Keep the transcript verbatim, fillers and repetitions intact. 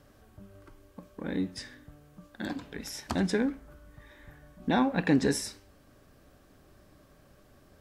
Right, and press enter. Now I can just